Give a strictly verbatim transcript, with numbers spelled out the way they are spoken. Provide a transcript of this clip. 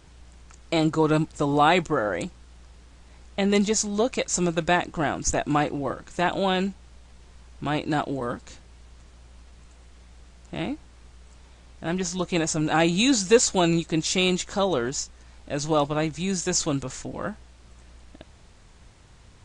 and go to the library and then just look at some of the backgrounds that might work. That one might not work. Okay? And I'm just looking at some. I use this one. You can change colors as well, but I've used this one before.